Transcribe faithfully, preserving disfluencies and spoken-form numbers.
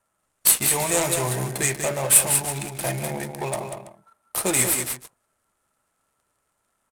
其中酿酒人对搬到圣路易改名为布朗，克里夫